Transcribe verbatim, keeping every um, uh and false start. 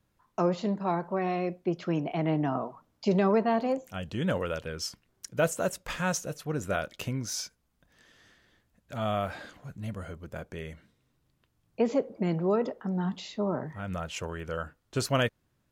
Ocean Parkway between N and O. Do you know where that is? I do know where that is. That's that's past. That's what is that? Kings. Uh, what neighborhood would that be? Is it Midwood? I'm not sure. I'm not sure either. Just when I